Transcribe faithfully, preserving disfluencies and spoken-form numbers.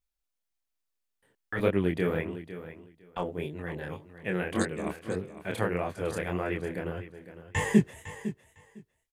We're literally doing Halloween right now, and then I turned it off. 'cause I turned it off because I was like, I'm not even gonna.